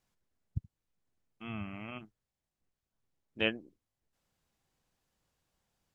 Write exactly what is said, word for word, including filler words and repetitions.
อืมเน้น